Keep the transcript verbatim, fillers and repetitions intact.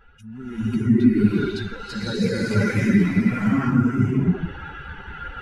It's really good to, to, to go through.